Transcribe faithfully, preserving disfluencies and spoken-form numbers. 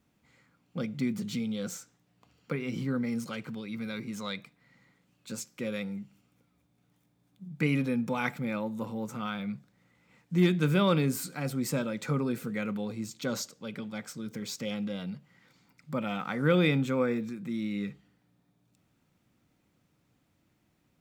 like, dude's a genius. But he remains likable even though he's, like, just getting baited and blackmailed the whole time. The the villain is, as we said, like, totally forgettable. He's just, like, a Lex Luthor stand-in. But uh, I really enjoyed the